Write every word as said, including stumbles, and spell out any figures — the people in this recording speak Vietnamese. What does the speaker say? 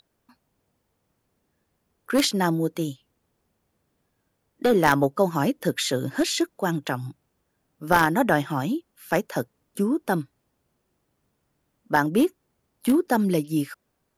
Krishnamurti: Đây là một câu hỏi thực sự hết sức quan trọng, và nó đòi hỏi phải thật chú tâm. Bạn biết chú tâm là gì không?